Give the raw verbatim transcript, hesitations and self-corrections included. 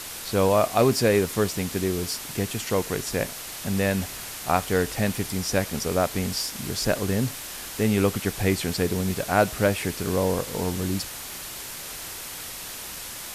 So uh, I would say the first thing to do is get your stroke rate set, and then after ten fifteen seconds of that being you're settled in, then you look at your pacer and say, do I need to add pressure to the rower or release